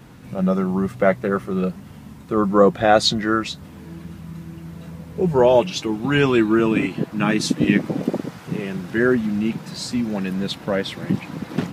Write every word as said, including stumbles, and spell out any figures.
Another roof back there for the third row passengers. Overall, just a really, really nice vehicle, and very unique to see one in this price range.